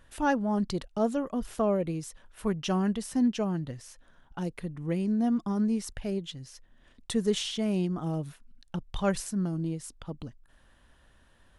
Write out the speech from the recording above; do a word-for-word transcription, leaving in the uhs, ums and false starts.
If I wanted other authorities for jaundice and jaundice, I could rain them on these pages, to the shame of a parsimonious public.